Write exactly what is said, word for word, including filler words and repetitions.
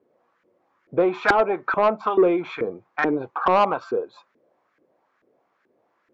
They shouted consolation and promises.